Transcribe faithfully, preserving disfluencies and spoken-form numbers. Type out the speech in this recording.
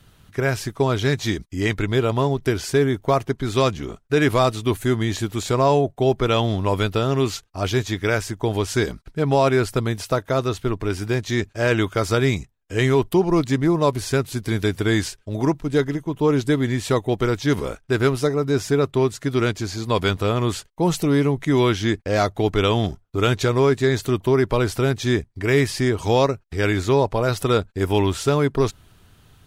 Cresce com a gente e em primeira mão o terceiro e quarto episódio. Derivados do filme institucional Coopera um, noventa anos, A Gente Cresce com Você. Memórias também destacadas pelo presidente Hélio Casarim. Em outubro de mil novecentos e trinta e três, um grupo de agricultores deu início à cooperativa. Devemos agradecer a todos que durante esses noventa anos construíram o que hoje é a Coopera um. Durante a noite, a instrutora e palestrante Grace Rohr realizou a palestra Evolução e Prosperidade.